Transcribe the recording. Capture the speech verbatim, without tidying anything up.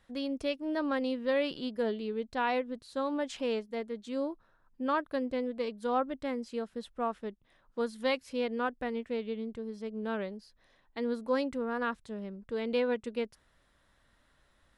Din, taking the money very eagerly, retired with so much haste that the Jew, not content with the exorbitancy of his profit, was vexed he had not penetrated into his ignorance, and was going to run after him, to endeavour to get